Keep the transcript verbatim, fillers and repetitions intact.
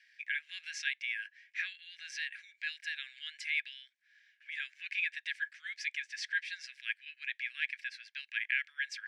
I love this idea. How old is it? Who built it on one table? You know, looking at the different groups, it gives descriptions of, like, what would it be like if this was built by aberrants or